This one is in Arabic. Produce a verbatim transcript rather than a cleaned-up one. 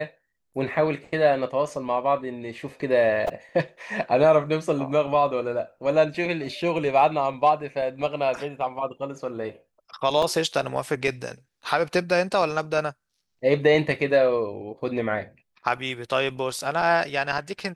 ونحاول كده نتواصل مع بعض، ان نشوف كده هنعرف نوصل لدماغ بعض ولا لا، ولا نشوف الشغل يبعدنا عن بعض فدماغنا بعدت عن بعض خالص، ولا ايه؟ خلاص قشطة، انا موافق جدا. حابب تبدأ انت ولا نبدأ انا؟ ابدأ انت كده وخدني معاك. حبيبي طيب بص، انا يعني هديك